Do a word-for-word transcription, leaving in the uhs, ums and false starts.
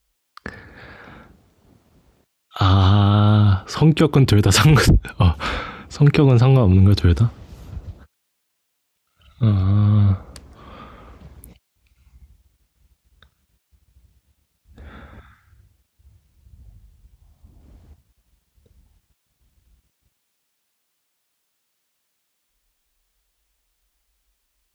아, 성격은 둘 다 상관, 어, 성격은 상관없는 거야, 둘 다? 아,